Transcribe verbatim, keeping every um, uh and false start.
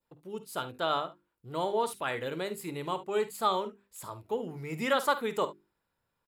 पूत सांगता नवो स्पायडरमॅन सिनेमा पळयतसावन सामको उमेदीर आसा खंय तो.